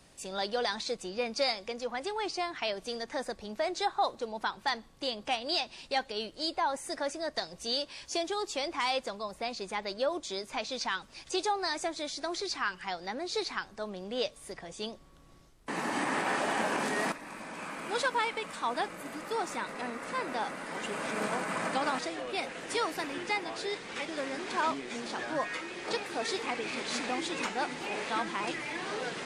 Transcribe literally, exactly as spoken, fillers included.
行了优良市集认证，根据环境卫生还有经的特色评分之后，就模仿饭店概念，要给予一到四颗星的等级，选出全台总共三十家的优质菜市场，其中呢，像是士东市场还有南门市场都名列四颗星。牛小排被烤得滋滋作响，让人看得口水直流。高档生鱼片，就算得站着吃，排队的人潮没少过。这可是台北市士东市场的火招牌。